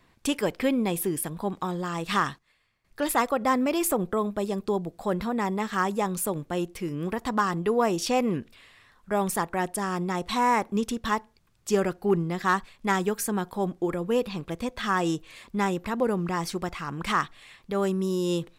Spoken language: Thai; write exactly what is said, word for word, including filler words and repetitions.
ที่เกิดขึ้นในสื่อสังคมออนไลน์ค่ะกระแสกดดันไม่ได้ส่งตรงไปยังตัวบุคคลเท่านั้นนะคะยังส่งไปถึงรัฐบาลด้วยเช่นรองศาสตราจารย์นายแพทย์นิธิพัฒน์เจียรกุลนะคะนายกสมาคมอุรเวชแห่งประเทศไทยในพระบรมราชูปถัมภ์ค่ะโดยมี